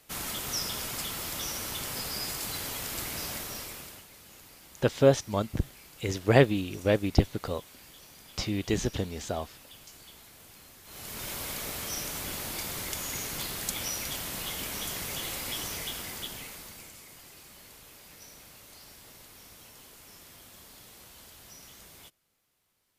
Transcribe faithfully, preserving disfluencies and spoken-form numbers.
The first month is very, very difficult to discipline yourself.